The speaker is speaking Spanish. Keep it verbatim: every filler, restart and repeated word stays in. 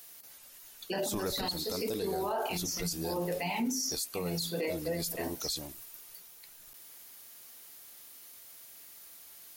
Su representante legal y su presidente, esto es, el ministro de Educación.